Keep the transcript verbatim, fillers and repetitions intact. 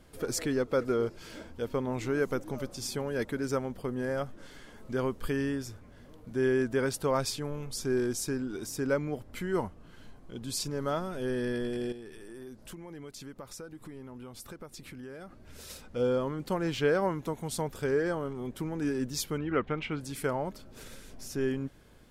Parce qu'il n'y a pas de, il n'y a pas d'enjeu, il n'y a pas de compétition, il n'y a que des avant-premières, des reprises, des, des restaurations. C'est, c'est, c'est l'amour pur du cinéma et, et tout le monde est motivé par ça. Du coup, il y a une ambiance très particulière, euh, en même temps légère, en même temps concentrée. En même, tout le monde est, est disponible à plein de choses différentes. C'est une